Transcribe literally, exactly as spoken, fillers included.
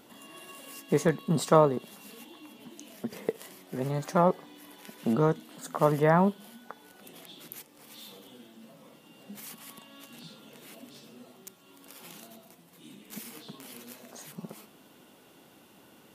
you should install it. Okay, when you install, go scroll down.